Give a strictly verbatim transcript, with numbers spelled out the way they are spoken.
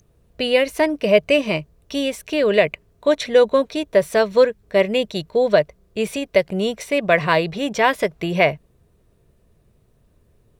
Pearson कहते हैं, कि इसके उलट, कुछ लोगों की तसव्वुर करने की क़ुव्वत, इसी तकनीक से बढ़ाई भी जा सकती है.